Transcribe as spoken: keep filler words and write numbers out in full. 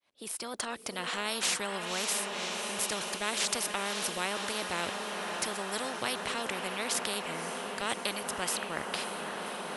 He still talked in a high, shrill voice, and still thrashed his arms wildly about, till the little white powder the nurse gave him got in its blessed work.